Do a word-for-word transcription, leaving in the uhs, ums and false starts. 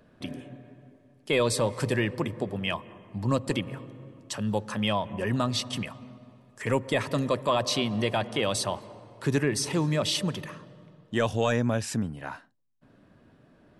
깨어서 그들을 뿌리 뽑으며 무너뜨리며 전복하며 멸망시키며 괴롭게 하던 것과 같이 내가 깨어서 그들을 세우며 심으리라. 여호와의 말씀이니라.